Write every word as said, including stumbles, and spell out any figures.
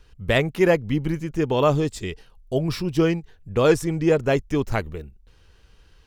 ব্যাঙ্কের এক বিবৃতিতে বলা হয়েছে, অংশু জৈন, ডয়েশ ইন্ডিয়ার দায়িত্বেও থাকবেন।